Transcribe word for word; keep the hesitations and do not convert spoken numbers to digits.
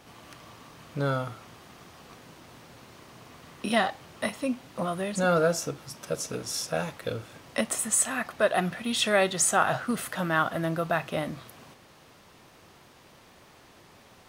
No. Yeah, I think, well, there's... No, that's the, that's the sack of... It's the sack, but I'm pretty sure I just saw a hoof come out and then go back in.